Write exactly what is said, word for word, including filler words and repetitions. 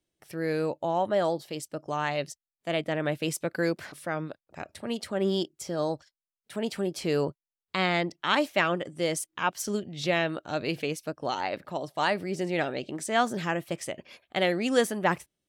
through all my old Facebook Lives that I'd done in my Facebook group from about twenty twenty till twenty twenty-two. And I found this absolute gem of a Facebook Live called Five Reasons You're Not Making Sales and How to Fix It. And I re-listened back